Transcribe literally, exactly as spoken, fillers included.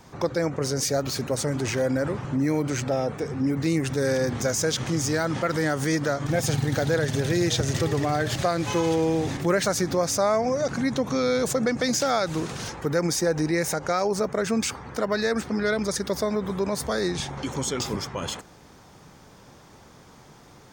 Eu tenho presenciado situações do gênero, miúdos da, miudinhos de dezesseis, quinze anos perdem a vida nessas brincadeiras de rixas e tudo mais. Portanto, por esta situação, eu acredito que foi bem pensado. Podemos se aderir a essa causa para juntos trabalharmos para melhorarmos a situação do, do nosso país. E o conselho para os pais?